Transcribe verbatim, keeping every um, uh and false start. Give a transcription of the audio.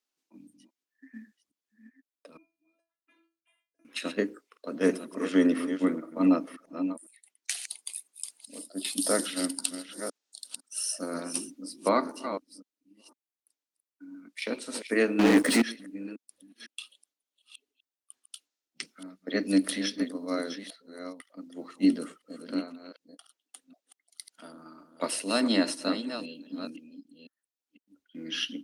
Человек попадает в окружение футбольных фанатов, да, на- вот точно так же с, с Бхакти, э, общаться с преданными Кришны. Э, Преданные Кришны бывают э, двух видов. Это э, послание оставленное Шри